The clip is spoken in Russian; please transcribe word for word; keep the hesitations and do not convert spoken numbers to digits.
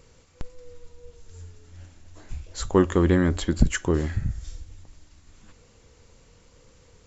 сколько время в цветочкове